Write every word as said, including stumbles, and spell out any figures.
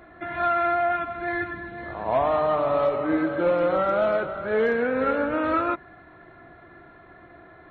عابدات